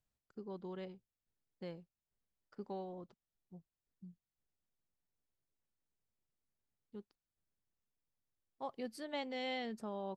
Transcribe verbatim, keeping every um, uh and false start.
그거 노래, 네. 그거, 뭐, 음. 요, 어, 요즘에는 저